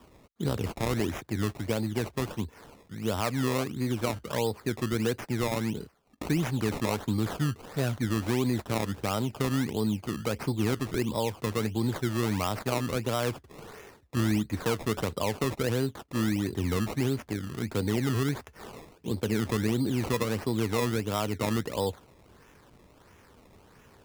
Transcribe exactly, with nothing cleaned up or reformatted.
Ja, das freut mich. Das möchte ich gar nicht widersprechen. Wir haben nur, wie gesagt, auch jetzt in den letzten Jahren Krisen durchlaufen müssen, ja. die wir so nicht haben planen können. Und dazu gehört es eben auch, dass eine Bundesregierung Maßnahmen ergreift, die die Volkswirtschaft aufrechterhält, die den Menschen hilft, den Unternehmen hilft. Und bei den Unternehmen ist es aber nicht so, wir sollen wir gerade damit auch